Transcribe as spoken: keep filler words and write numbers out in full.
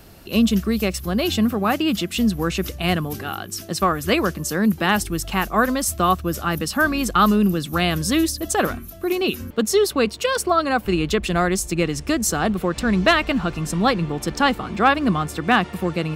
ancient Greek explanation for why the Egyptians worshipped animal gods. As far as they were concerned, Bast was cat Artemis, Thoth was ibis Hermes, Amun was ram Zeus, et cetera. Pretty neat. But Zeus waits just long enough for the Egyptian artists to get his good side before turning back and hucking some lightning bolts at Typhon, driving the monster back before getting